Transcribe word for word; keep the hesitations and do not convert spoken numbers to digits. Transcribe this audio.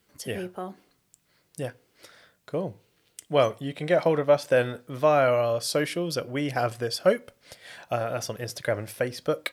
to yeah. people. Yeah, cool. Well, you can get hold of us then via our socials at We Have This Hope. Uh, that's on Instagram and Facebook.